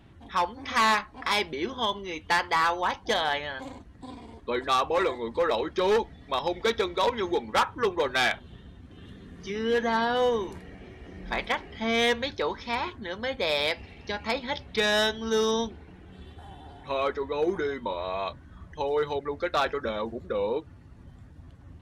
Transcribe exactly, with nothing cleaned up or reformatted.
Không tha, ai biểu hôn người ta đau quá trời à. Tina mới là người có lỗi trước, mà hôn cái chân gấu như quần rách luôn rồi nè. Chưa đâu, phải rách thêm mấy chỗ khác nữa mới đẹp, cho thấy hết trơn luôn. Tha cho gấu đi mà. Thôi hôn luôn cái tay cho đều cũng được.